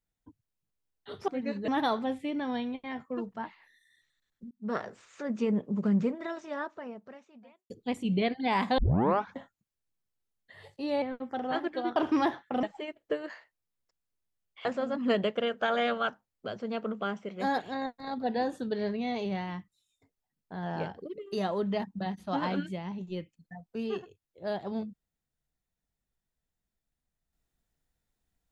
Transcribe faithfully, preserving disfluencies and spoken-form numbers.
Nah, apa sih namanya? Aku lupa. Mbak sejen bukan jenderal siapa ya? Presiden. Presiden ya. Iya, pernah Aku dulu pernah pernah situ. Asal nggak ada kereta lewat, baksonya penuh pasir deh. Uh, uh, padahal sebenarnya ya uh, ya udah, ya udah bakso uh -uh. aja gitu. Tapi uh,